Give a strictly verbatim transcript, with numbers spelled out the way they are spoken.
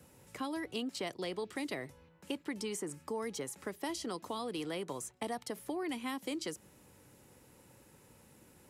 Color Inkjet Label Printer. It produces gorgeous, professional quality labels at up to four and a half inches